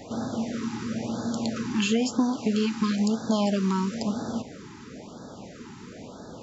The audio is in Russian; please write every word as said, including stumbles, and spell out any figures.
Жизнь ви магнитная рыбалка.